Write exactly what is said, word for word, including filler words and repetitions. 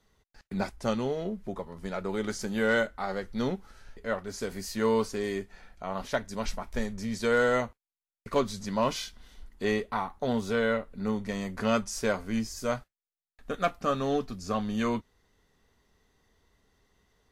n'attendons pour qu'on vienne adorer le Seigneur avec nous. Heure de service, c'est euh, chaque dimanche matin, dix heures, école du dimanche, et à onze heures, nous gagnons un grand service. Donc, n'attendons tous les amis